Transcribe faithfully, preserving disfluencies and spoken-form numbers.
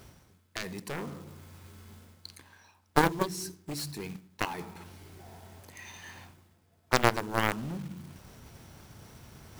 editor, always with string type. Another one,